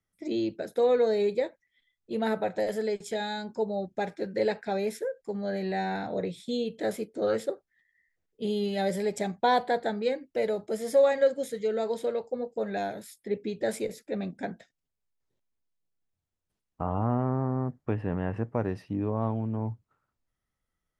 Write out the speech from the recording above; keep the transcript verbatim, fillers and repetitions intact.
tripas, todo lo de ella. Y más aparte de eso le echan como partes de la cabeza, como de las orejitas y todo eso. Y a veces le echan pata también, pero pues eso va en los gustos. Yo lo hago solo como con las tripitas y eso que me encanta. Ah, pues se me hace parecido a uno.